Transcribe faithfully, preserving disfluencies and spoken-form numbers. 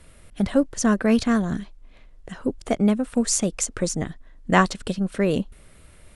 And hope is our great ally, the hope that never forsakes a prisoner, that of getting free.